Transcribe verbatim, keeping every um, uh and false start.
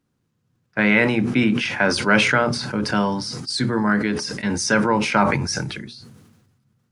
Diani Beach has restaurants, hotels, supermarkets and several shopping centers.